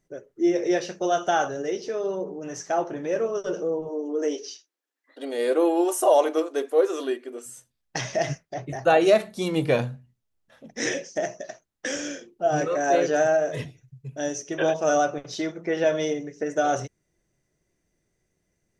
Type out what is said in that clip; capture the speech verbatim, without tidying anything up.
E, e achocolatado, leite ou o Nescau primeiro ou o leite? Primeiro o sólido, depois os líquidos. Isso daí é química. Ah, Não cara, tem. já. Mas que bom falar lá contigo, porque já me, me fez dar umas